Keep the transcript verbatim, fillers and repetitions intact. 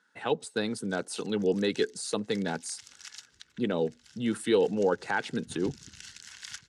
helps things, and that certainly will make it something that's, you know, you feel more attachment to.